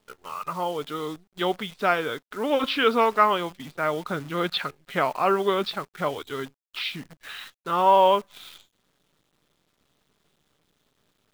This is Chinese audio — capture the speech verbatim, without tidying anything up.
的嘛，然后我就有比赛的，如果去的时候刚好有比赛，我可能就会抢票啊，如果有抢票我就会去，然后